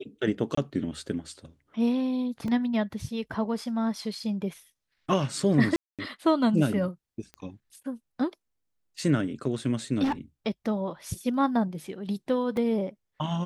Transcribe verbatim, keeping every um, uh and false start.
行ったりとかっていうのをしてました。へえ、ちなみに私、鹿児島出身です。あ、そうなんですね。そうなん市内ですよ。ですか？そ、ん市内、鹿児島市いや、内。えっと、島なんですよ。離島で、あ